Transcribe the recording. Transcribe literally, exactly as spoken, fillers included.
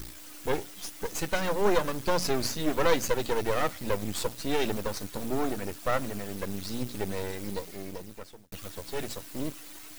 Bon, c'est un héros et en même temps, c'est aussi, voilà, il savait qu'il y avait des rafles, il a voulu sortir, il aimait danser le tango, il aimait les femmes, il aimait de la musique, il aimait, il a, et il a dit, personne ne va sortir, il est sorti.